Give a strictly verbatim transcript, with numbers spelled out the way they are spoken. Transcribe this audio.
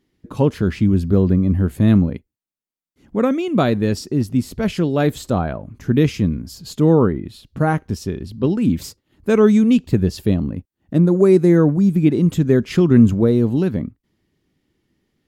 culture she was building in her family. What I mean by this is the special lifestyle, traditions, stories, practices, beliefs that are unique to this family, and the way they are weaving it into their children's way of living.